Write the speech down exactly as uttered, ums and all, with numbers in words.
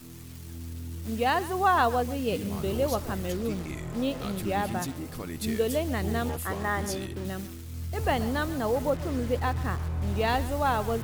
Ndiazuwa waze ye ndole wa Cameroon ni Ndiaba. Ndole na nam anane nam. Ebe nam na wobotumze aka Ndiazuwa waze